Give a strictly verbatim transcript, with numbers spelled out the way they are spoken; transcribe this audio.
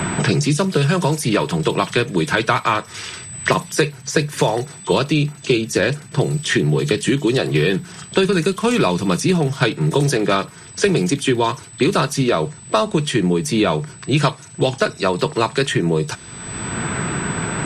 停止針對香港自由同獨立嘅媒體打壓，立即釋放嗰一啲記者同傳媒嘅主管人員，對佢哋嘅拘留同埋指控係唔公正㗎。聲明接住話，表達自由包括傳媒自由以及獲得由獨立嘅傳媒